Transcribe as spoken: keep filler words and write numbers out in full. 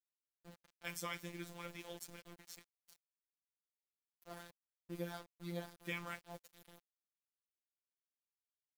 And so I think it is one of the ultimate movie sequels. Alright, you can have, you can have damn right.